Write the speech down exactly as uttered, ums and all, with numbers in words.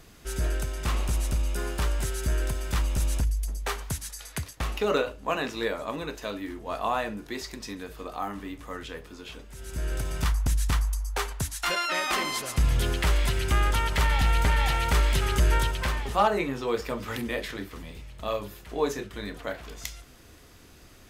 Kia ora, my name's Leo. I'm going to tell you why I am the best contender for the R and B protege position. Partying has always come pretty naturally for me. I've always had plenty of practice.